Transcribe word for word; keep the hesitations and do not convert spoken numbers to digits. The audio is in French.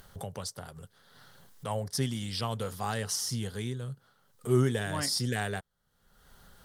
compostables. Donc, tu sais, les genres de verre cirés, là, eux, la, ouais. si la, la